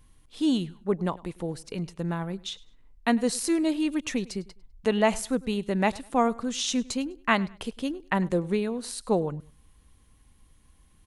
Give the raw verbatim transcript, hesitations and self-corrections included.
He would not be forced into the marriage, and the sooner he retreated, the less would be the metaphorical shooting and kicking and the real scorn.